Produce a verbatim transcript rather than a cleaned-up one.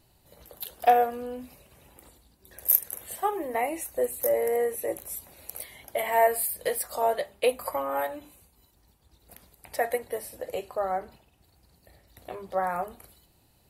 Um, how nice this is. It's, it has, it's called Acron. So I think this is the Acron in brown.